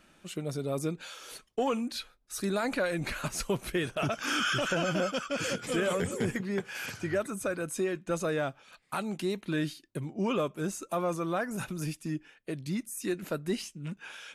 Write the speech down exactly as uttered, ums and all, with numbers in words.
Schön, dass ihr da sind. Und Sri Lanka Inkasso Peter, der uns irgendwie die ganze Zeit erzählt, dass er ja angeblich im Urlaub ist, aber so langsam sich die Indizien verdichten,